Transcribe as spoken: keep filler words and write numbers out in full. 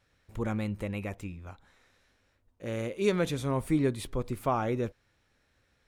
puramente negativa. Eh, io invece sono figlio di Spotify, del